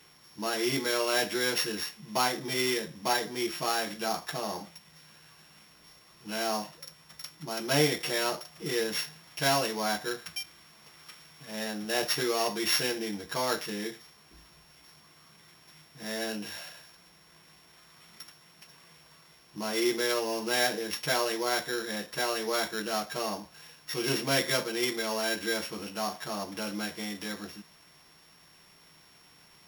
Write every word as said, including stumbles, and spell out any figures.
My email address is bite me at bite me five dot com. Now, my main account is Tallywhacker, and that's who I'll be sending the car to. And my email on that is tallywhacker at tallywhacker dot com. So just make up an email address with a .com. Doesn't make any difference.